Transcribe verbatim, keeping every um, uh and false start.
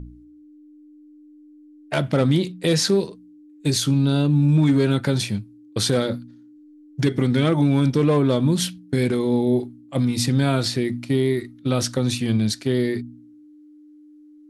Ah, para mí eso es una muy buena canción. O sea, de pronto en algún momento lo hablamos, pero a mí se me hace que las canciones que